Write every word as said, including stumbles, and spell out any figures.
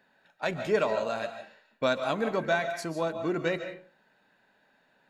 I get all that, but I'm going to go back to what Buddha Baker